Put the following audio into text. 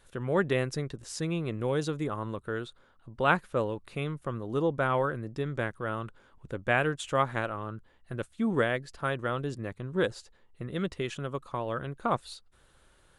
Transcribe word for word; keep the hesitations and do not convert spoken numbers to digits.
After more dancing to the singing and noise of the onlookers, a black fellow came from the little bower in the dim background with a battered straw hat on and a few rags tied round his neck and wrist, in imitation of a collar and cuffs.